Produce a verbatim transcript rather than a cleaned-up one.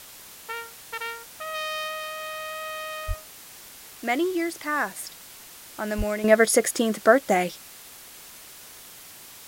Many years passed. On the morning of her sixteenth birthday,